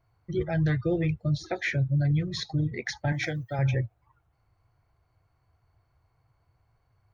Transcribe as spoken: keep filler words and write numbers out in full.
Currently undergoing construction on a new school expansion project.